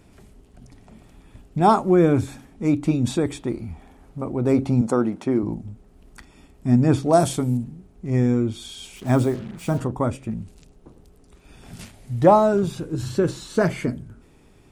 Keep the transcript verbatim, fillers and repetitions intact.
Not with eighteen sixty, but with eighteen thirty-two. And this lesson is, has a central question. Does secession